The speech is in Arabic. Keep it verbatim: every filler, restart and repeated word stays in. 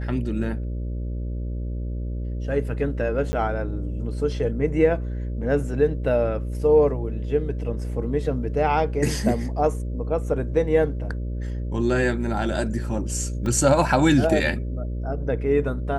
الحمد لله. شايفك انت يا باشا على السوشيال ميديا، منزل انت في صور والجيم ترانسفورميشن بتاعك، انت مقص مكسر الدنيا انت. والله يا ابن على قدي خالص، بس اهو حاولت لا يعني. قدك ايه ده انت